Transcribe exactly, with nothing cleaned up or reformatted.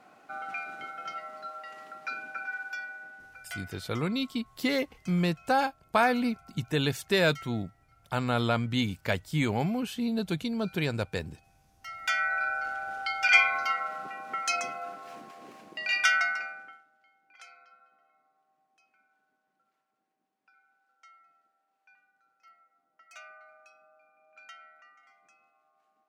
στη Θεσσαλονίκη και μετά πάλι η τελευταία του αναλαμπή κακή όμως είναι το κίνημα του τριάντα πέντε.